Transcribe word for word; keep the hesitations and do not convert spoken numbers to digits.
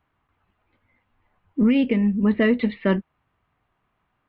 Regan was out of surgery.